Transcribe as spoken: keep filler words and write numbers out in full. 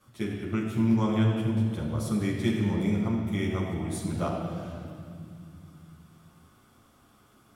제이티피플 김광현 편집장과 썬데이 제이티모닝 함께하고 있습니다.